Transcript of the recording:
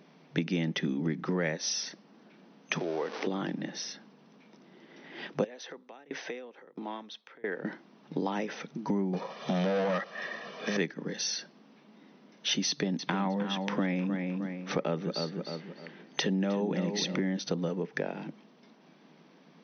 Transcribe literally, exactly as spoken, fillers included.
begin to regress toward blindness. But as her body failed her, Mom's prayer life grew more vigorous. She spent hours, hours praying, praying for others, others, others to know, to know and experience the love of God.